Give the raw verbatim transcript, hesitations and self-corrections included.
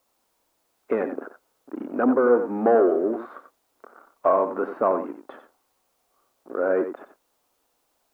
N, the number of moles of the solute, right?